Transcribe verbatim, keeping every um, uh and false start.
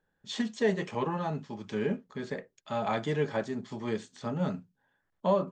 실제 이제 결혼한 부부들, 그래서 아, 아기를 가진 부부에서는 어,